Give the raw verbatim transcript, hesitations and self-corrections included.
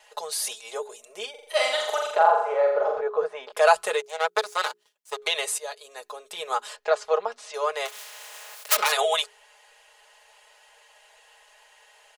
consiglio, quindi, e in alcuni casi è proprio così. Il carattere di una persona, sebbene sia in continua trasformazione, rimane unico.